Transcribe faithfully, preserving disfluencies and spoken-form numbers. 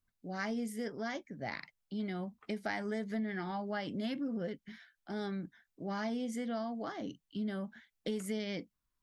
Why is it like that? You know, if I live in an all-white neighborhood, um, why is it all white? You know, is it